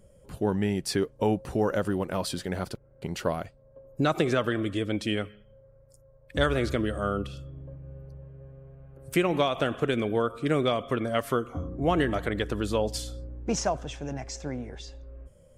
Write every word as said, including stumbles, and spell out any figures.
poor me to oh poor everyone else who's going to have to fucking try. Nothing's ever going to be given to you. Everything's going to be earned. If you don't go out there and put in the work, you don't go out and put in the effort, one, you're not going to get the results. Be selfish for the next three years.